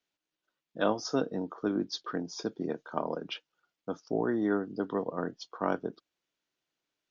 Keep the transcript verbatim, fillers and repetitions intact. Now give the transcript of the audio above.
Elsa includes Principia College, a four-year liberal arts private.